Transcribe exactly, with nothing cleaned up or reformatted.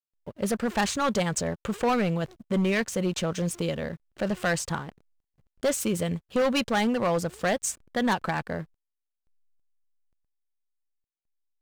is a professional dancer performing with the New York City Children's Theater for the first time. This season, he will be playing the roles of Fritz, the Nutcracker,